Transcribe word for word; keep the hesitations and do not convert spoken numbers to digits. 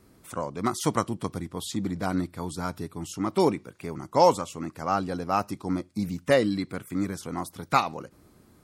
frode, ma soprattutto per i possibili danni causati ai consumatori, perché una cosa sono i cavalli allevati come i vitelli per finire sulle nostre tavole,